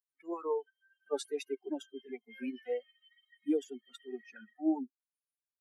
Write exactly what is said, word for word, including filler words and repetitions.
Toro rostește cunoscutele cuvinte, eu sunt păstorul cel bun,